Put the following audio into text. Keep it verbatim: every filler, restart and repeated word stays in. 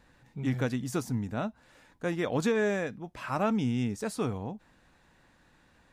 일까지 네. 있었습니다. 그러니까 이게 어제 뭐 바람이 셌어요.